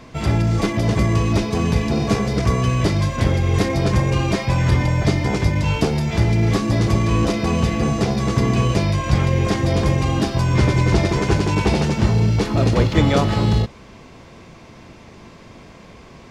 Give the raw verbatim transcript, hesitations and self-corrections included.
I'm waking up.